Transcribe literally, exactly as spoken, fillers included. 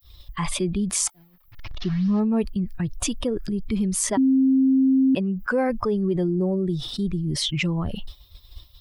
As he did so, he murmured inarticulately to himself and gurgling with a lonely, hideous joy.